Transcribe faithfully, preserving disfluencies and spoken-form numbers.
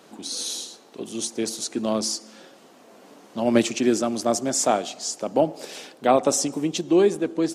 Todos os textos que nós normalmente utilizamos nas mensagens, tá bom? Gálatas cinco, vinte e dois, depois